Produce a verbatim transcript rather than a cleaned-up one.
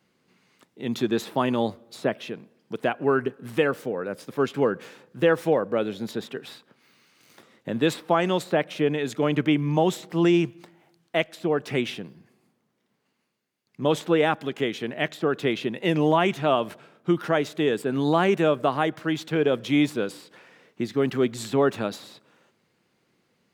into this final section with that word, therefore. That's the first word. Therefore, brothers and sisters. And this final section is going to be mostly exhortation. Mostly application, exhortation, in light of who Christ is, in light of the high priesthood of Jesus. He's going to exhort us